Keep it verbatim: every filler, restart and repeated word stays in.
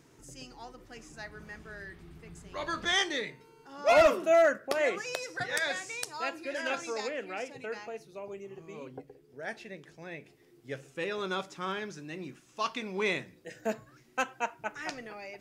seeing all the places I remembered fixing. Rubber banding! Oh, oh third place! Really? Rubber yes. banding? Oh, that's good enough for a win, right? Third back. place was all we needed to be. Oh, you, Ratchet and Clank, you fail enough times and then you fucking win. I'm annoyed.